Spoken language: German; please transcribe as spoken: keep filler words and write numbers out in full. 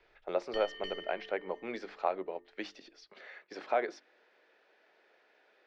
Dann lass uns erstmal damit einsteigen, warum diese Frage überhaupt wichtig ist. Diese Frage ist